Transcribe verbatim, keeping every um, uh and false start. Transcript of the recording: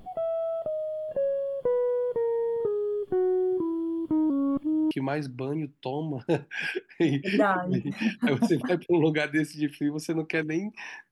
Que mais banho toma. Verdade. Aí você vai para um lugar desse de frio, você não quer nem